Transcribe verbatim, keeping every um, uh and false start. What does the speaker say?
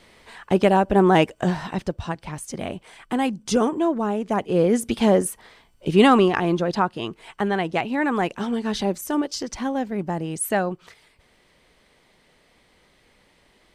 I get up and I'm like, I have to podcast today. And I don't know why that is, because if you know me, I enjoy talking. And then I get here and I'm like, oh my gosh, I have so much to tell everybody. So